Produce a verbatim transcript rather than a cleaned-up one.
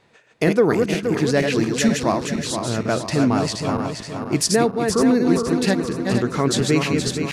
and the range, which is actually two properties, uh, about ten miles apart. It's now permanently protected under conservation.